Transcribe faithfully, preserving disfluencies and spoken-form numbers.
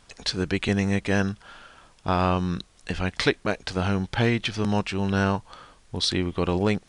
to the beginning again. Um, if I click back to the home page of the module now, we'll see we've got a link